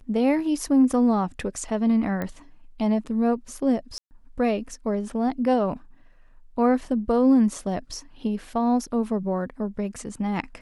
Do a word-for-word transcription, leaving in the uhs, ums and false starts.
There he swings aloft twixt heaven and earth, and if the rope slips, breaks, or is let go, or if the bowline slips, he falls overboard or breaks his neck.